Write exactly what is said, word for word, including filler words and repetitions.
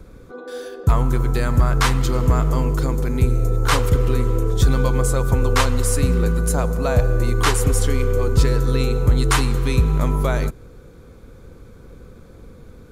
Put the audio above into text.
I don't give a damn, I enjoy my own company, comfortably chilling by myself, I'm the one you see, like the top light of your Christmas tree, or Jet Li on your T V, I'm fighting.